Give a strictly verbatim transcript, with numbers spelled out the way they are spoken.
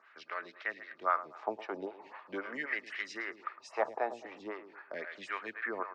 dans lesquels ils doivent fonctionner, de mieux maîtriser certains sujets euh, qu'ils auraient pu